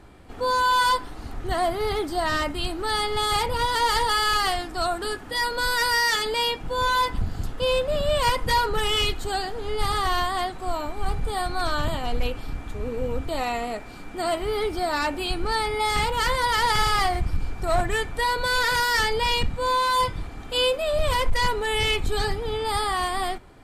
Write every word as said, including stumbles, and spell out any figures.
ஜாதி மலரால் தொடுத்த மாலை போல் இனிய தமிழ் சொல்லால் கோத்த மாலை சூட்ட நல் ஜாதி மலரால் தொடுத்த மாலை போல் இனிய தமிழ் சொல்லால்